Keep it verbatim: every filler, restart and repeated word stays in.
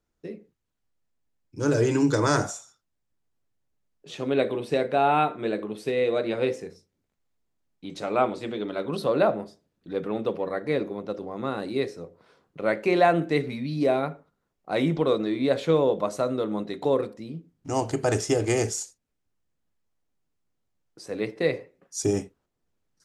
¿Sí? No la vi nunca más. Yo me la crucé acá, me la crucé varias veces. Y charlamos, siempre que me la cruzo hablamos. Le pregunto por Raquel, cómo está tu mamá y eso. Raquel antes vivía ahí por donde vivía yo, pasando el Montecorti. No, qué parecía que es. ¿Celeste? Sí.